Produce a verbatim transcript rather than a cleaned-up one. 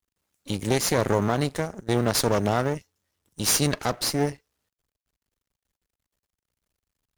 Iglesia románica de una sola nave y sin ábside,